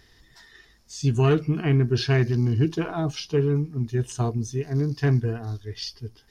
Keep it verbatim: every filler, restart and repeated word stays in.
Sie wollten eine bescheidene Hütte aufstellen und jetzt haben sie einen Tempel errichtet.